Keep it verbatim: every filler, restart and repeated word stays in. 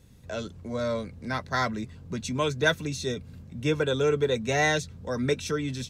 uh, well, not probably, but you most definitely should give it a little bit of gas, or make sure you just